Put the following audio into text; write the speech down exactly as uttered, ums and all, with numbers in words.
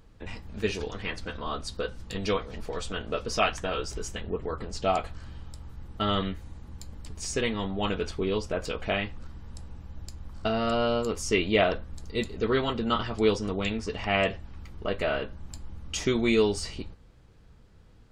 visual enhancement mods, but and joint reinforcement. But besides those, this thing would work in stock. Um, it's sitting on one of its wheels. That's okay. Uh, let's see. Yeah, it, the rear one did not have wheels in the wings. It had like a two wheels. He